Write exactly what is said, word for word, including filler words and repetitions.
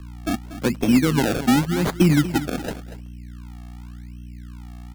obtenido de las mismas ilícitas.